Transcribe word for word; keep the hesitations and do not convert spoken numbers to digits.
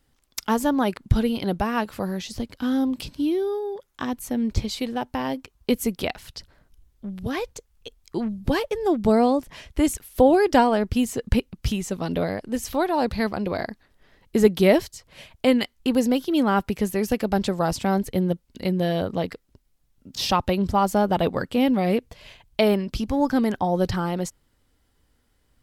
as I'm like putting it in a bag for her, she's like, um, can you add some tissue to that bag? It's a gift. What? What in the world? This four dollar piece, piece of underwear, this four dollar pair of underwear is a gift? And it was making me laugh because there's like a bunch of restaurants in the, in the like shopping plaza that I work in, right? And people will come in all the time.